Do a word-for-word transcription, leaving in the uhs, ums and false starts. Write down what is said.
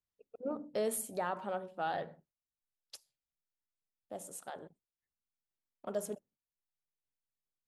ist Japan auf jeden Fall bestes Reise. Und das wird,